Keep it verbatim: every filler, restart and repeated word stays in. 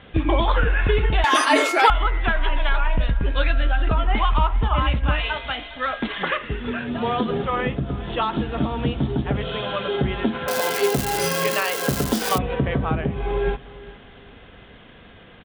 Yeah, I tried. Look at this. Well, also, I went up my throat. Moral of the story, Josh is a homie. Every single one of the readers is a homie. Good night. Long live Harry Potter.